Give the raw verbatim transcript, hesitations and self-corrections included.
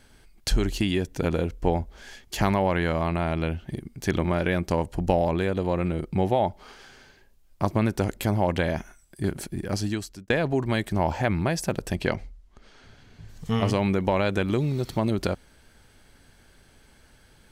Turkiet eller på Kanarieöarna eller till och med rent av på Bali eller vad det nu må vara. Att man inte kan ha det, alltså just det borde man ju kunna ha hemma istället, tänker jag. Mm. Alltså om det bara är det lugnet man är ute.